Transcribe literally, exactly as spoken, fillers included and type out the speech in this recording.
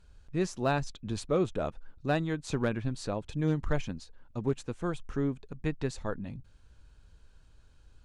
This last disposed of, Lanyard surrendered himself to new impressions, of which the first proved a bit disheartening.